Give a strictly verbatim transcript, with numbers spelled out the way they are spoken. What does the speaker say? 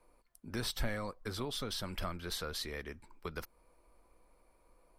This tale is also sometimes associated with the